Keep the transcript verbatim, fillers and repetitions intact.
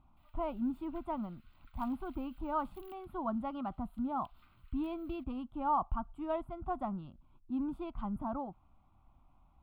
회 임시 회장은 장수 데이케어 신민수 원장이 맡았으며 비앤비 데이케어 박주열 센터장이 임시 간사로